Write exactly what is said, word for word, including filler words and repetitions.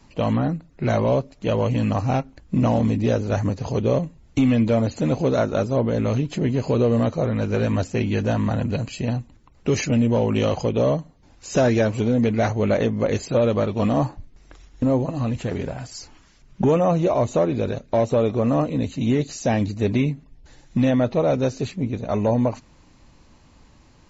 دامن، لواط، گواهی ناحق، ناامیدی از رحمت خدا، ایمن دانستن خود از عذاب الهی که بگه خدا به من کار نداره، مسیح یدم من نمیدونم چیم، دشمنی با اولیاء خدا، سرگرم شدن به لهو و لعب و اصرار بر گناه، اینا گناهان کبیره است. گناه یه آثاری داره. آثار گناه اینه که یک، سنگدلی، نعمت‌ها رو از دستش میگیره. اللهم